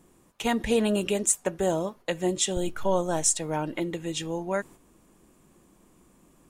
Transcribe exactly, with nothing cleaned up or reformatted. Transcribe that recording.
Campaigning against the bill eventually coalesced around individual work.